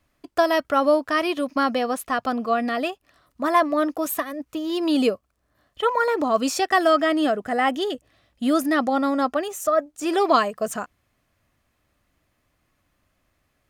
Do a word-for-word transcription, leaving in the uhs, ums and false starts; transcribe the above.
चित्तलाई प्रभावकारी रूपमा व्यवस्थापन गर्नाले मलाई मनको शान्ति मिल्यो र मलाई भविष्यका लगानीहरूका लागि योजना बनाउन पनि सजिलो भएको छ।